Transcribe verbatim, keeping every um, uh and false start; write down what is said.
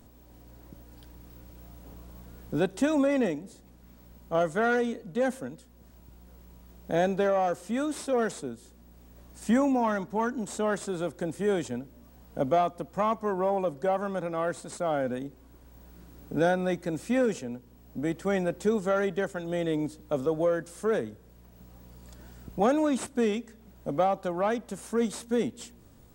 The two meanings are very different, and there are few sources, few more important sources of confusion about the proper role of government in our society than the confusion between the two very different meanings of the word free. When we speak about the right to free speech,